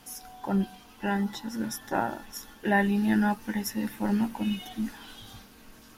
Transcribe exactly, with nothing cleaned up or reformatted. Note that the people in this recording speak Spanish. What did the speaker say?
Con planchas gastadas, la línea no aparece de forma continua.